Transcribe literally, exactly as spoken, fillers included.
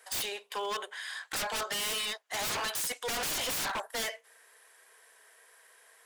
e tudo, para poder é, realmente se planejar, porque